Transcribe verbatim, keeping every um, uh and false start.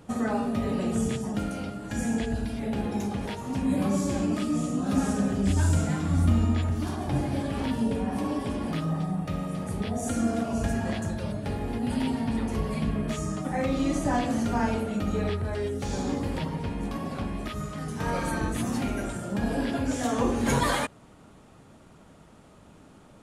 Satisfied with your current job? Uh, no.